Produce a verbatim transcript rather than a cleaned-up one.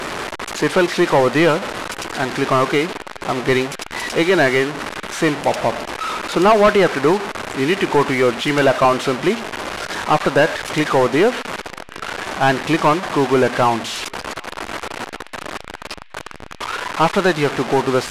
So if I'll click over there and click on OK, I'm getting again again same pop-up. So now what you have to do, you need to go to your Gmail account simply. After that, click over there and click on Google Accounts. After that, you have to go to the